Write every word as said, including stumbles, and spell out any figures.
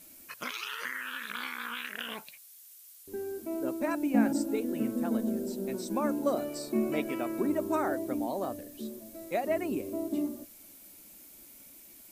The Papillon's stately intelligence and smart looks make it a breed apart from all others, at any age.